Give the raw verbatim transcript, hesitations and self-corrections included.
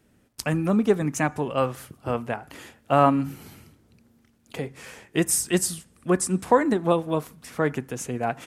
And let me give an example of, of that. Um, okay, it's it's what's important, that, well, well, before I get to say that,